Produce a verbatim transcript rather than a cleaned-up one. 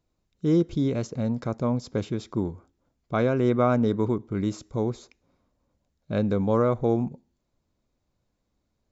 A P S N Katong Special School Paya Lebar Neighbourhood Police Post and the Moral Home